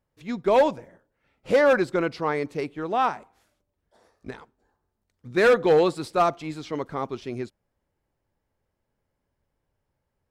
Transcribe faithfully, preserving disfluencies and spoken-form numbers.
if you go there, Herod is going to try and take your life. Now, their goal is to stop Jesus from accomplishing his